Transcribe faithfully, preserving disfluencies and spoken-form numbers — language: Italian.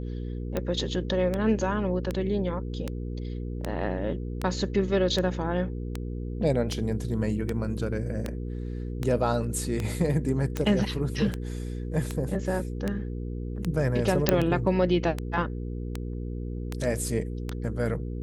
e poi ci ho aggiunto le melanzane, ho buttato gli gnocchi. Eh, il passo più veloce da fare. E non c'è niente di meglio che mangiare gli avanzi e di metterli a Esatto, frutto. esatto. Più Bene, che sono altro la contento. comodità. Eh sì, è vero.